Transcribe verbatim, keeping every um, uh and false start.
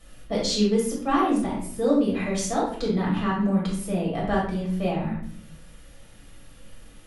But she was surprised that Sylvia herself did not have more to say about the affair.